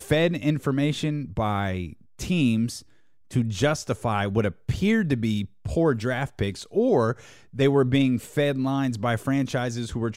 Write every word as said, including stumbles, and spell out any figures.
fed information by teams to justify what appeared to be poor draft picks, or they were being fed lines by franchises who were